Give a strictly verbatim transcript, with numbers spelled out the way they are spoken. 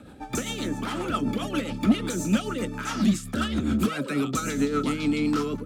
Bands, roll up, roll it. Niggas know that I be stunting. One thing about it is, you ain't even know